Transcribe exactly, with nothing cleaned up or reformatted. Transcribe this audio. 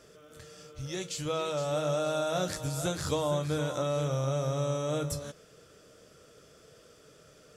یک وقت ز خانه‌ات